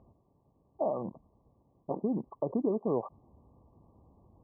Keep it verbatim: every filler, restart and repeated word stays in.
آه، أكيد أكيد يا باشا.